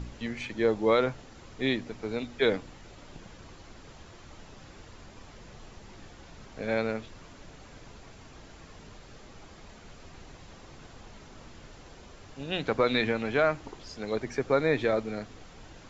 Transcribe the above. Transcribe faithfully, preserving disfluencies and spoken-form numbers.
Eu cheguei agora. Ei, tá fazendo o quê? É, né? Hum, tá planejando já? Esse negócio tem que ser planejado, né?